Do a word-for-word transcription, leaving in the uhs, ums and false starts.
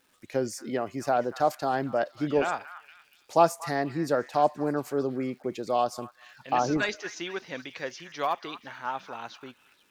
because, you know, he's had a tough time, but he goes yeah. plus ten. He's our top winner for the week, which is awesome. And this uh, is nice to see with him because he dropped eight and a half last week